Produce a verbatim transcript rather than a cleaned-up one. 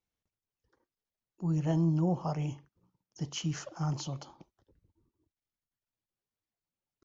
"We're in no hurry," the chief answered.